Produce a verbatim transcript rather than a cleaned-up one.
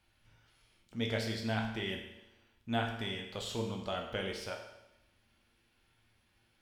mikä siis nähtiin nähtiin tuossa sunnuntain pelissä